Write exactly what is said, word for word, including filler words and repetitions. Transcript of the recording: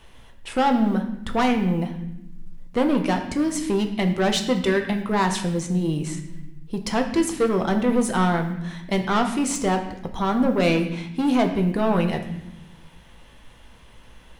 Trum, twang. Then he got to his feet and brushed the dirt and grass from his knees. He tucked his fiddle under his arm, and off he stepped upon the way he had been going at